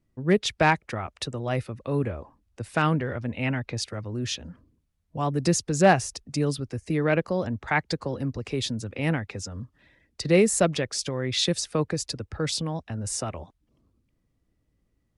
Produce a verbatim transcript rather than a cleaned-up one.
rich backdrop to the life of Odo, the founder of an anarchist revolution. While The Dispossessed deals with the theoretical and practical implications of anarchism, today's subject story shifts focus to the personal and the subtle.